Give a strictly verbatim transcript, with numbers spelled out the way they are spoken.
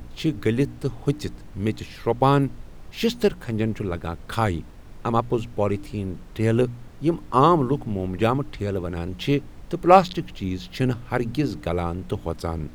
چھِ گٔلِتھ تہٕ ہۄژِتھ میٚژِ شرٛوپان، شیٚستٕر کھنٛجن چھُ لگان کھَے، اَماپوٚز پالیٖتھیٖن ٹھیلہٕ یِم عام لُکھ مومجامہٕ ٹھیلہٕ ونان چھِ تہٕ پلاسٹِک چیٖز چھِنہٕ ہرگِز گلان تہٕ ہۄژان۔